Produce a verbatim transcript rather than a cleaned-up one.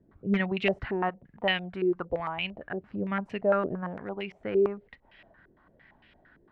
you know, we just had them do The Blind a few months ago, and that really saved